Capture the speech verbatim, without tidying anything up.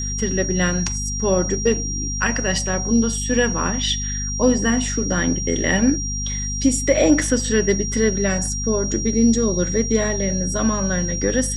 bitirilebilen sporcu. Ve arkadaşlar bunda süre var. O yüzden şuradan gidelim. Pistte en kısa sürede bitirebilen sporcu birinci olur ve diğerlerini zamanlarına göre